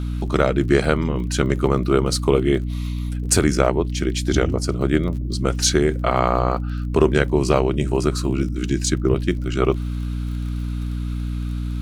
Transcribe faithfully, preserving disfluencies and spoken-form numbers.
Pokorát během třeba my komentujeme s kolegy celý závod, čili dvacet čtyři hodin, jsme tři a podobně jako v závodních vozech jsou vždy tři piloti, takže